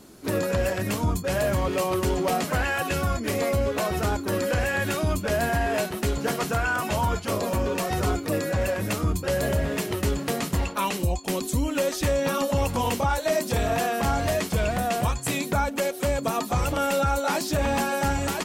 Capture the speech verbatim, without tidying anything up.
lẹ́nu bẹ́ẹ̀ ọlọ́run wà pẹ̀lú mi ọ̀tá kò lẹ́nu bẹ́ẹ̀ jẹ́kọ̀tà mọ́jọ́ ọ̀tá kò lẹ́nu bẹ́ẹ̀. àwọn kan tún lè ṣe àwọn kan bá lè jẹ́ wọ́n ti gbàgbé pé bàbá máa láláṣẹ.